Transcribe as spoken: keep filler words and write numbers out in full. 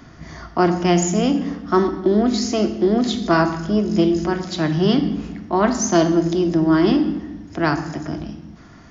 और कैसे हम ऊंच से ऊंच बाप की दिल पर चढ़ें और सर्व की दुआएं प्राप्त करें।